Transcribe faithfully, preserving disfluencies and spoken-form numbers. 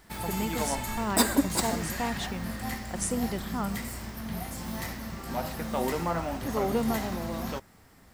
The biggest pride and satisfaction of seeing it hung. 맛있겠다. 오랜만에 먹는. 그거 오랜만에 먹어요.